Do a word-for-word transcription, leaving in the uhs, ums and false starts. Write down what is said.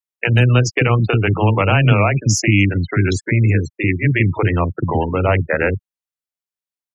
And then let's get on to the gauntlet. I know I can see even through the screen here, Steve, you've been putting off the gauntlet. I get it.